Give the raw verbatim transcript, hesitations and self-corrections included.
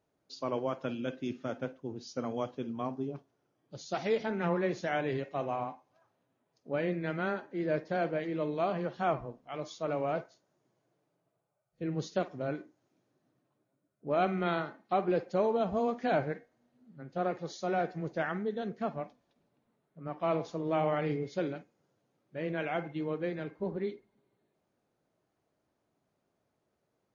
الصلوات التي فاتته في السنوات الماضية؟ الصحيح أنه ليس عليه قضاء، وإنما إذا تاب إلى الله يحافظ على الصلوات في المستقبل، وأما قبل التوبة فهو كافر، من ترك الصلاة متعمدا كفر، كما قال صلى الله عليه وسلم: بين العبد وبين الكفر